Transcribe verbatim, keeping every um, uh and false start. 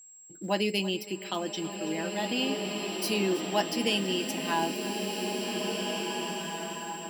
What do they need to be college and career ready, to what do they need to have